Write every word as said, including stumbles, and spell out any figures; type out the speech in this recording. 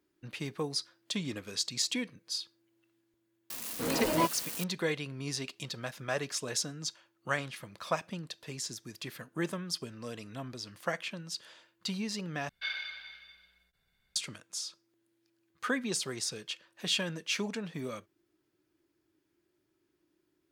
pupils to university students. Techniques for integrating music into mathematics lessons range from clapping to pieces with different rhythms when learning numbers and fractions, to using math instruments. Previous research has shown that children who are